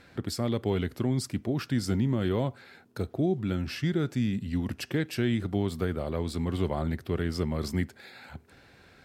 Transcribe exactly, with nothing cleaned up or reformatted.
Napisala po elektronski pošti, zanimajo, kako blanširati jurčke, če jih bo zdaj dala v zamrzovalnik, torej zamrzniti.